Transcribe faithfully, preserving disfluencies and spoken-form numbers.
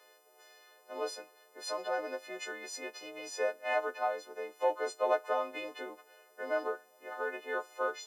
Listen, if sometime in the future you see a T V set advertised with a focused electron beam tube, remember, you heard it here first.